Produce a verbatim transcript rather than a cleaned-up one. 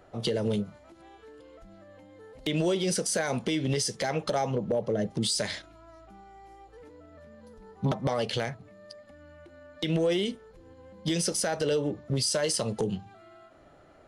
chỉ là mình thì mỗi những sắc xa pi vì sự cám crom một bò lại tui xa mặt bài khác thì mỗi những sắc xa từ lâu vì sai sòng cùng